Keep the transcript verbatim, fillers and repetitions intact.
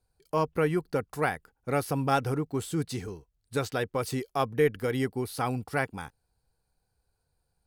अप्रयुक्त ट्र्याक र संवादहरूको सूची हो, जसलाई पछि अपडेट गरिएको साउन्डट्र्याकमा